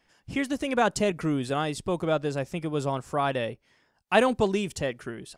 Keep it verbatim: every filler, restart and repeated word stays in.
Here's the thing about Ted Cruz, and I spoke about this, I think it was on Friday. I don't believe Ted Cruz.